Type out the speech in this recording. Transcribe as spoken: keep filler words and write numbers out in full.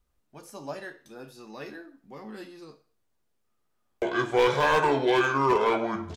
What's the lighter? That's a lighter? Why would I use a... If I had a lighter, I would